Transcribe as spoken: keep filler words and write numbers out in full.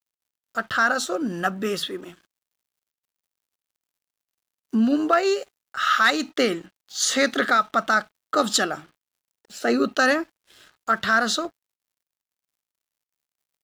अठारह सौ नब्बे ईस्वी में। मुंबई हाई तेल क्षेत्र का पता कब चला? सही उत्तर है अठारह सौ